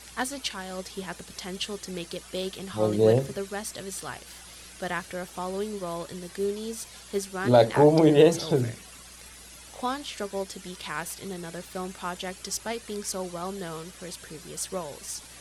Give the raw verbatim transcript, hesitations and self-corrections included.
As a child, he had the potential to make it big in Hollywood okay. for the rest of his life, but after a following role in The Goonies, his run in acting was over. Kwan struggled to be cast in another film project despite being so well known for his previous roles.